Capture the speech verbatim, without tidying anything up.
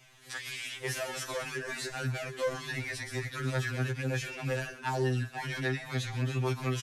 Estamos jugando el profesional, claro, todos los ligues, directores nacionales, plena nacional, al año le digo, en segundos voy con los